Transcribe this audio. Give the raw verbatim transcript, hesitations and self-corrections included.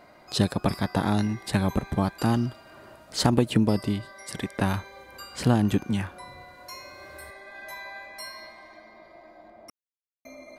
jaga perkataan, jaga perbuatan. Sampai jumpa di cerita selanjutnya.